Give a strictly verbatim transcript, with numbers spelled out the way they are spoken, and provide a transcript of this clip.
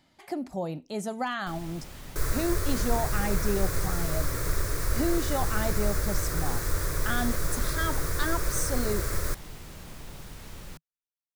Second point is around who is your ideal client? Who's your ideal customer? And to have absolute